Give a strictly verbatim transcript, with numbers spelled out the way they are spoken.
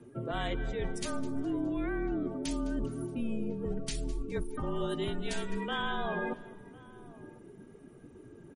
But you're told the world would feel it. Your foot in your mouth.